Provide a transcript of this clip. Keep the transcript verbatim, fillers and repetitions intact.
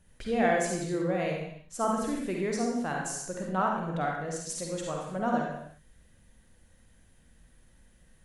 Pierre, as he drew rein, saw the three figures on the fence, but could not in the darkness distinguish one from another.